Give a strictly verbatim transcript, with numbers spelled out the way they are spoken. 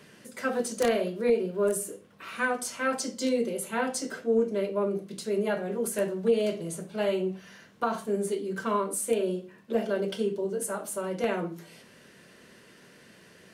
The cover today really was how to, how to do this, how to coordinate one between the other, and also the weirdness of playing buttons that you can't see, let alone a keyboard that's upside down.